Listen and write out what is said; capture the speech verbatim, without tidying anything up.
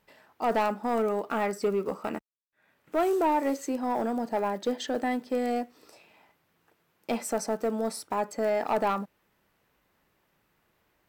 آدم ها رو ارزیابی بکنه. با این بررسی ها اونا متوجه شدن که احساسات مثبت آدم